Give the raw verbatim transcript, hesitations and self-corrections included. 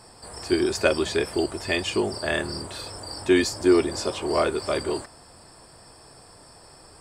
to establish their full potential and do, do it in such a way that they build